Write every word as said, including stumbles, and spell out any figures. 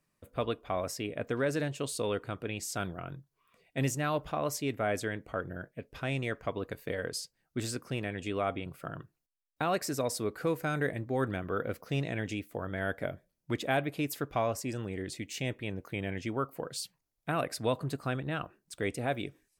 of Public Policy at the residential solar company Sunrun, and is now a policy advisor and partner at Pioneer Public Affairs, which is a clean energy lobbying firm. Alex is also a co-founder and board member of Clean Energy for America, which advocates for policies and leaders who champion the clean energy workforce. Alex, welcome to Climate Now. It's great to have you.